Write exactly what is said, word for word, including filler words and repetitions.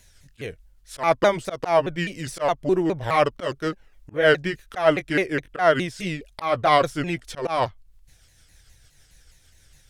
के सातम शताब्दी ईसा पूर्व भारतक वैदिक काल के एकटा ऋषि आ दार्शनिक छलाह।